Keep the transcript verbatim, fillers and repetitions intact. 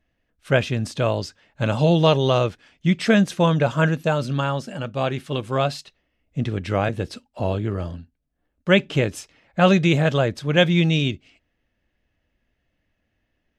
fresh installs, and a whole lot of love, you transformed one hundred thousand miles and a body full of rust into a drive that's all your own. Brake kits, L E D headlights, whatever you need.